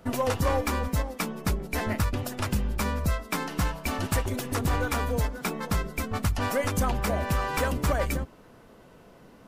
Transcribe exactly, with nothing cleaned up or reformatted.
Roll, roll. We're taking it to another level. Great tempo, young play.